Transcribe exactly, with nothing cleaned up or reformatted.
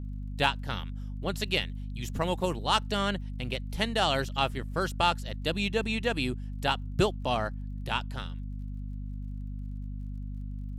dot com. Once again, use promo code LOCKEDON and get ten dollars off your first box at w w w dot built bar dot com.